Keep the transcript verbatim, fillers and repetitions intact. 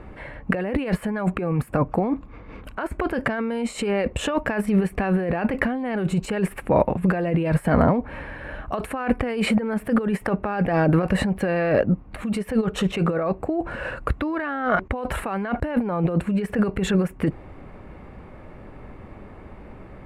Galerii Arsenał w Białymstoku, a spotykamy się przy okazji wystawy Radykalne Rodzicielstwo w Galerii Arsenał, otwartej siedemnastego listopada dwa tysiące dwudziestego trzeciego roku, która potrwa na pewno do dwudziestego pierwszego stycznia.